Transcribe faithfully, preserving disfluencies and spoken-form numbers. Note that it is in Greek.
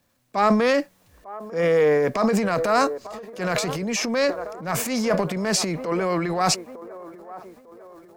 Πάμε, ε, πάμε δυνατά και να ξεκινήσουμε, να φύγει από τη μέση, το λέω λίγο άσχημα.